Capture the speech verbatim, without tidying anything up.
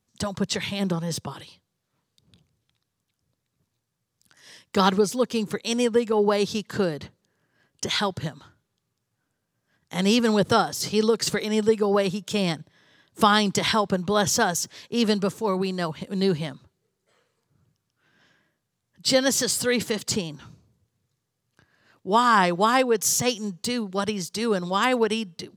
Don't put your hand on his body. God was looking for any legal way he could to help him. And even with us, he looks for any legal way he can find to help and bless us even before we know him, knew him. Genesis three fifteen. Why? Why would Satan do what he's doing? Why would he do,